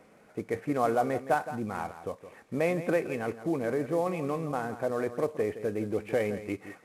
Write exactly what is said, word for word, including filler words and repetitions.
e che fino alla metà di marzo, mentre in alcune regioni non mancano le proteste dei docenti.